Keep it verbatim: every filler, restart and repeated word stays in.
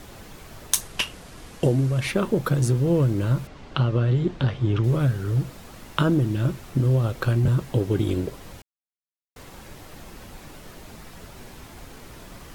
omubashahokazi boona abari ah'irwariro Amina n'owakana oburingwa.